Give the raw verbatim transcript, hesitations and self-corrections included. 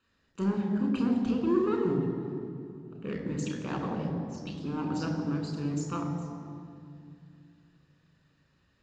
Then who can have taken the money? Wondered Mister Galloway, speaking what was uppermost in his thoughts.